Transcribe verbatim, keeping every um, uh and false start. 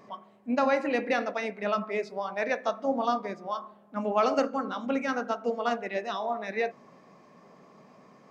இந்த வயசுல எப்படி அந்த பையன் இப்படி எல்லாம் பேசுவான், நிறைய தத்துவம் எல்லாம் பேசுவான். நம்ம வளர்ந்துருப்போம், நம்மளுக்கே அந்த தத்துவம் எல்லாம் தெரியாது. அவன் நிறைய